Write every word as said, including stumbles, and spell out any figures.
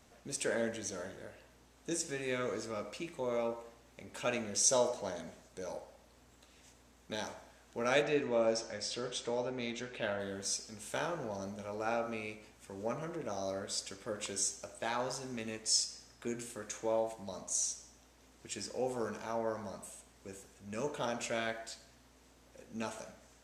Mister Energizar here. This video is about peak oil and cutting your cell plan bill. Now, what I did was I searched all the major carriers and found one that allowed me for one hundred dollars to purchase one thousand minutes good for twelve months, which is over an hour a month with no contract, nothing.